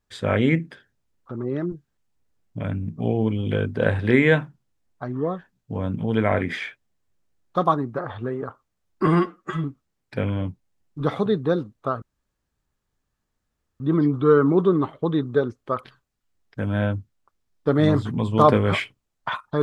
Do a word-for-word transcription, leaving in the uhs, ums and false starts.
سعيد. تمام. وهنقول الدقهلية. ايوه. وهنقول العريش. طبعا الدقهلية. تمام. دي حوض الدلتا. دي من د- مدن حوض الدلتا. تمام. تمام. مظ- مظبوط يا طب باشا.